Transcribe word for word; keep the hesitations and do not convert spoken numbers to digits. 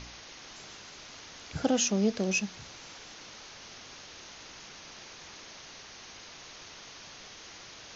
Хорошо, я тоже.